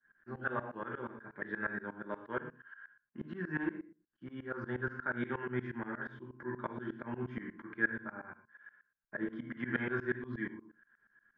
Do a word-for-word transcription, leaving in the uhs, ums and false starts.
no relatório, ela é capaz de analisar o relatório e dizer que as vendas caíram no mês de março por causa de tal motivo, porque a, a equipe de vendas reduziu.